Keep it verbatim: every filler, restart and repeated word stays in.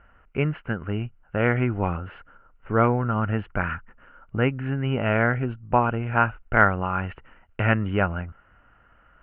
Instantly there he was, thrown on his back, legs in the air, his body half paralyzed, and yelling.